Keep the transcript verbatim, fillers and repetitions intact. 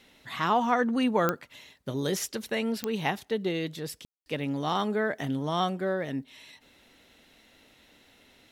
How hard we work, the list of things we have to do just keeps getting longer and longer, and